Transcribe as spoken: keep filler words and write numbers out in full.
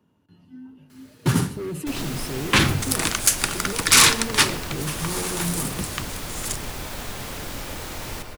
For efficiency, yes, but not more than once.